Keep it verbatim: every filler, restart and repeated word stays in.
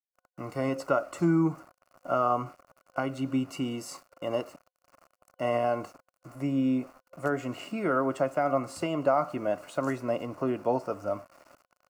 Okay, it's got two um, I G B Ts in it, and the version here, which I found on the same document, for some reason they included both of them,